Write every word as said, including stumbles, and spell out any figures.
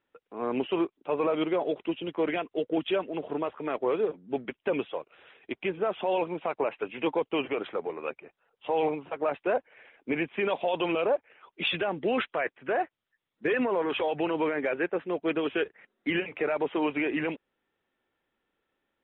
musul tozalab yurgan o'qituvchini ko'rgan o'quvchi ham uni hurmat qilmay qo'yadi. Bu bitta misol. Ikkinchidan sog'liqni saqlashda juda katta o'zgarishlar bo'ladi aka. Sog'liqni saqlashda meditsina xodimlari ishidan bo'sh paytida bemalol o'sha obuna bo'lgan gazetasini o'qiydi, o'sha ilm kerak bo'lsa o'ziga ilm